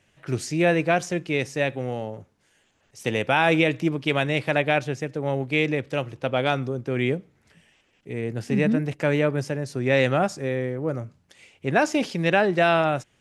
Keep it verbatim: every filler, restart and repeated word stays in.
exclusiva de cárcel que sea como se le pague al tipo que maneja la cárcel, ¿cierto? Como Bukele, Trump le está pagando en teoría. Eh, no sería tan Ujú. descabellado pensar en eso. Y además, eh, bueno, en Asia en general ya